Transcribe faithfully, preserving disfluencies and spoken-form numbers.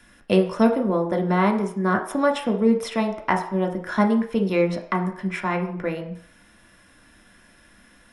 In Clerkenwell, the demand is not so much for rude strength as for the cunning fingers and the contriving brain.